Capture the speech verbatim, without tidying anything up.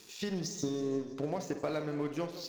film, c'est, pour moi, c'est pas la même audience